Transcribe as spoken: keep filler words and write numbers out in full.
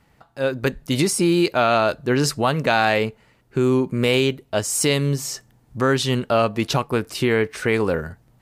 Uh, but did you see, uh, there's this one guy who made a Sims version of the Chocolatier trailer.